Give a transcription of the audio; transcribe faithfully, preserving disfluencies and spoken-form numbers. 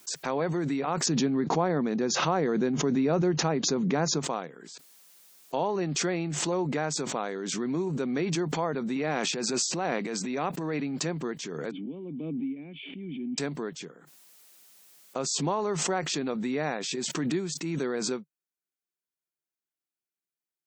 However, the oxygen requirement is higher than for the other types of gasifiers. All entrained flow gasifiers remove the major part of the ash as a slag as the operating temperature is well above the ash fusion temperature. A smaller fraction of the ash is produced either as a